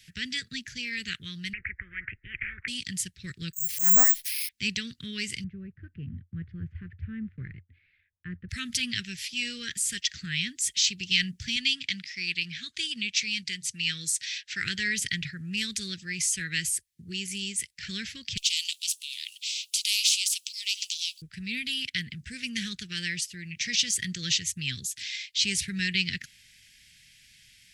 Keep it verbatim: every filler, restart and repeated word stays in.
abundantly clear that while many people want to eat healthy and support local farmers, they don't always enjoy cooking, much less have time for it. At the prompting of a few such clients, she began planning and creating healthy, nutrient-dense meals for others, and her meal delivery service, Wheezy's Colorful Kitchen, was born. Today, she is supporting the local community and improving the health of others through nutritious and delicious meals. She is promoting a